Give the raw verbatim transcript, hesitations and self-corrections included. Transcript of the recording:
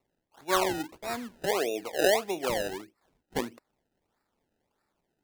grown tenfold all the way from